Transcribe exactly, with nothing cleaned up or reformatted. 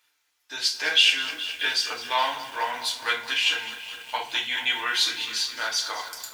The statue is a long bronze rendition of the university's mascot.